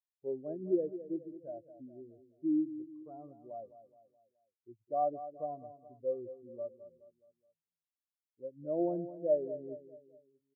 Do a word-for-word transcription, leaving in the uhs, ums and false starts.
For when he has stood the test, he will receive the crown of life, which God has promised to those who love him. Let no one say when he is